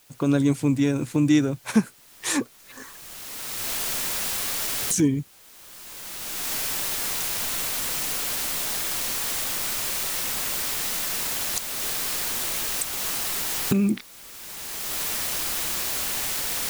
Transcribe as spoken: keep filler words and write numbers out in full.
con alguien fundido, fundido. Sí. Mm,